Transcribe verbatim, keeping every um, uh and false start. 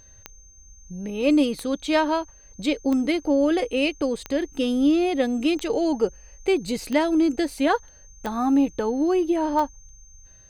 में नेईं सोचेआ हा जे उं'दे कोल एह् टोस्टर केइयें रंगें च होग ते जिसलै उ'नें दस्सेआ तां में टऊ होई गेआ हा।